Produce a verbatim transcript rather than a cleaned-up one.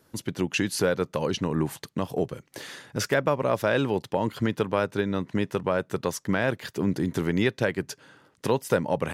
Betrug geschützt werden, da ist noch Luft nach oben. Es gäbe aber auch Fälle, wo die Bankmitarbeiterinnen und Mitarbeiter das gemerkt und interveniert haben. Trotzdem aber